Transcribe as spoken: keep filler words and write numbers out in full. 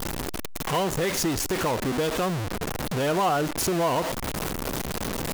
Han fikk siste kakebitene. Det var alt som var igjen.